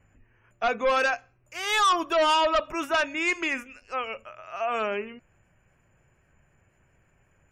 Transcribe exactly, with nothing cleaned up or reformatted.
Agora eu dou aula pros animes. Ai...